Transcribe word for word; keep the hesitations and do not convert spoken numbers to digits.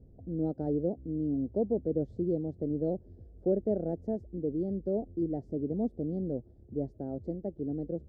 no ha caído ni un copo, pero sí hemos tenido fuertes rachas de viento y las seguiremos teniendo de hasta ochenta kilómetros